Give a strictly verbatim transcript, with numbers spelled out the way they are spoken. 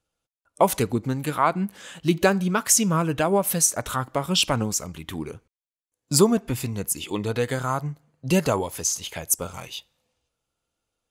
Auf der Goodman-Geraden liegt dann die maximale dauerfest ertragbare Spannungsamplitude. Somit befindet sich unter der Geraden der Dauerfestigkeitsbereich.